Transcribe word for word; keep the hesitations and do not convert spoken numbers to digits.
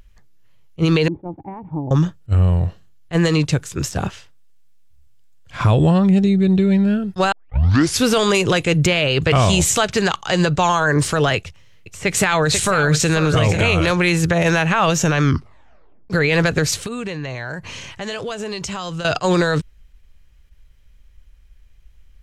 And he made himself at home. Oh. And then he took some stuff. How long had he been doing that? Well, this was only like a day, but oh. he slept in the in the barn for like six hours six first, hours and then was like, oh, "Hey, God. nobody's been in that house, and I'm hungry, and I bet there's food in there." And then it wasn't until the owner of